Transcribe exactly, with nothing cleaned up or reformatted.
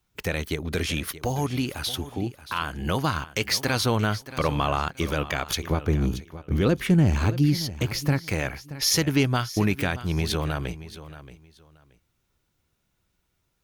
které tě udrží v pohodlí a suchu, a nová extra zóna pro malá i velká překvapení. Vylepšené Huggies Extra Care se dvěma unikátními zónami.